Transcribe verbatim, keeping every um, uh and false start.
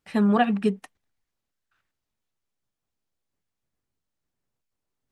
كان مرعب جدا.